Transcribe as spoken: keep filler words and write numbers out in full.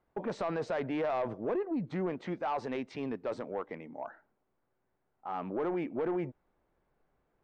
focus on this idea of what did we do in two thousand eighteen that doesn't work anymore? Um, what do we, what do we